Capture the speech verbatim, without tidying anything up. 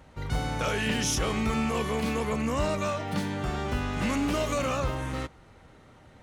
Да еще много-много-много, много раз.